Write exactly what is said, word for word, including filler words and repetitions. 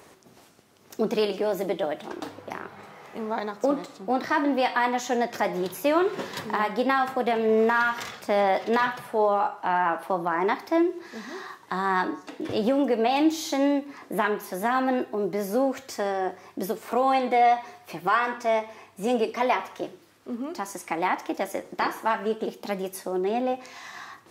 und religiöse Bedeutung. Ja. Im und, und haben wir eine schöne Tradition, mhm. äh, genau vor dem Nacht, äh, Nacht vor, äh, vor Weihnachten. Mhm. Äh, junge Menschen sammeln zusammen und besucht, äh, besucht Freunde, Verwandte, singen Kalyatki. Mhm. Das ist Kalyatki, das, ist, das war wirklich traditionelle